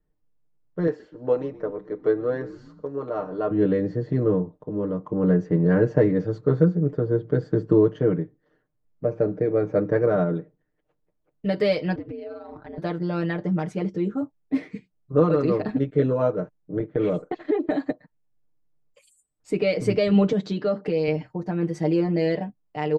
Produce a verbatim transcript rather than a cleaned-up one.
Pues bonita, porque pues no es como la, la violencia, sino como la, como la enseñanza y esas cosas. Entonces, pues estuvo chévere, bastante, bastante agradable. ¿No te, no te pidió anotarlo en artes marciales tu hijo No, o no, tu no, hija? ni que lo haga, ni que lo haga. Sí que, sé que hay muchos chicos que justamente salieron de ver,